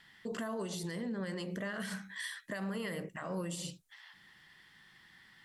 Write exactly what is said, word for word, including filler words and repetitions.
para hoje, né? Não é nem para para amanhã, é para hoje.